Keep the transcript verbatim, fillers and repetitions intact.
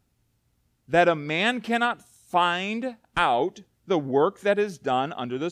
that a man cannot find out the work that is done under the